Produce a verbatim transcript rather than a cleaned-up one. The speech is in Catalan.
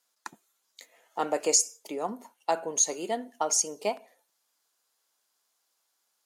Amb aquest triomf aconseguiren el cinquè